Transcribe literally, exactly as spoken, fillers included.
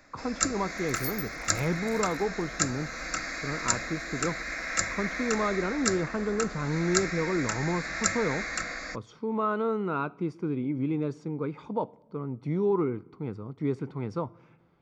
컨트리 음악계에서는 이제 대부라고 볼 수 있는 그런 아티스트죠. 컨트리 음악이라는 이 한정된 장르의 벽을 넘어서서요, 어, 수많은 아티스트들이 윌리 넬슨과의 협업 또는 듀오를 통해서, 듀엣을 통해서